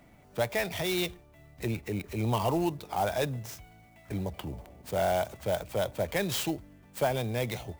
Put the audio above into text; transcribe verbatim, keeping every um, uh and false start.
فكان حقيقي المعروض على قد المطلوب، فكان السوق فعلا ناجح